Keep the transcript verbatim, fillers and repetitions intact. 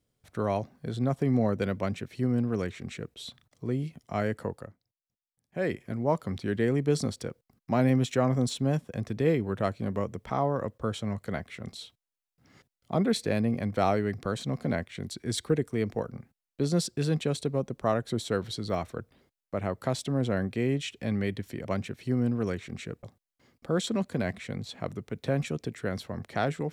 after all, is nothing more than a bunch of human relationships. Lee Iacocca. Hey, and welcome to your daily business tip. My name is Jonathan Smith, and today we're talking about the power of personal connections. Understanding and valuing personal connections is critically important. Business isn't just about the products or services offered, but how customers are engaged and made to feel. A bunch of human relationships. Personal connections have the potential to transform casual